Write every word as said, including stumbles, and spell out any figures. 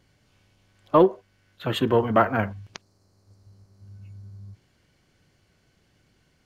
Oh, sao she brought me back now?